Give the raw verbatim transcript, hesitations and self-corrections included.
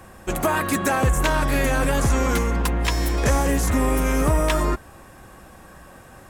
Судьба кидает знак, и я газую, я рискую.